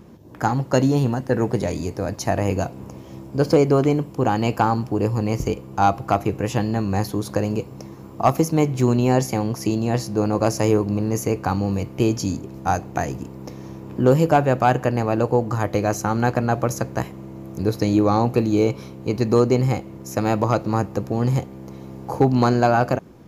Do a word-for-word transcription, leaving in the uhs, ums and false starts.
काम करिए ही मत, रुक जाइए तो अच्छा रहेगा। दोस्तों ये दो दिन पुराने काम पूरे होने से आप काफ़ी प्रसन्न महसूस करेंगे। ऑफिस में जूनियर्स एवं सीनियर्स दोनों का सहयोग मिलने से कामों में तेजी आ पाएगी। लोहे का व्यापार करने वालों को घाटे का सामना करना पड़ सकता है। दोस्तों युवाओं के लिए ये तो दो दिन है, समय बहुत महत्वपूर्ण है। खूब मन लगाकर